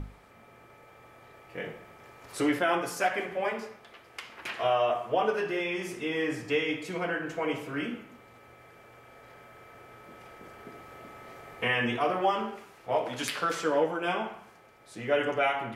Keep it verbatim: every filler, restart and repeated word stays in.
Okay, so we found the second point. Uh, one of the days is day two hundred twenty-three. And the other one, well, you just cursor over now. So you got to go back and